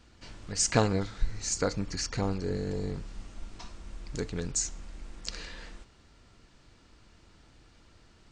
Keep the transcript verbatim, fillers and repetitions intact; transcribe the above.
my scanner is starting to scan the documents.